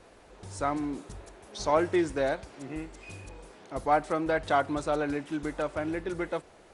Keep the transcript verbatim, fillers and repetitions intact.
some salt is there. Mm-hmm. Apart from that, chaat masala, little bit of and little bit of